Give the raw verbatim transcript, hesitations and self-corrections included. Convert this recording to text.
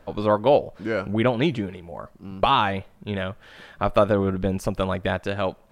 What was our goal? Yeah. We don't need you anymore. Mm. Bye. You know, I thought there would have been something like that to help